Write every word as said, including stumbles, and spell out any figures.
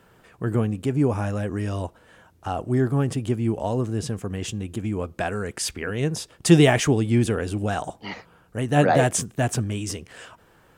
We're going to give you a highlight reel. Uh, we are going to give you all of this information to give you a better experience to the actual user as well. Right? That right. That's that's amazing.